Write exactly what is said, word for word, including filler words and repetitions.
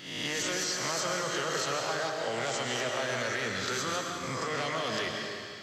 Y eso es más o menos lo que una persona haga o una familia pague en arriendo. Entonces, un programa donde